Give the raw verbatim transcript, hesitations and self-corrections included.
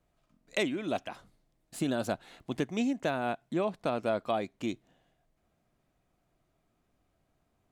ei yllätä sinänsä, mutta et mihin tämä johtaa tämä kaikki?